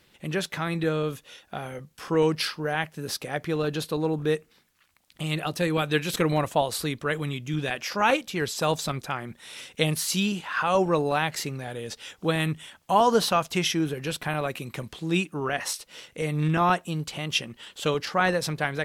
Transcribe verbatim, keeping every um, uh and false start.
and just kind of uh, protract the scapula just a little bit. And I'll tell you what, they're just going to want to fall asleep right when you do that. Try it to yourself sometime and see how relaxing that is. When all the soft tissues are just kind of like in complete rest and not in tension. So try that sometimes.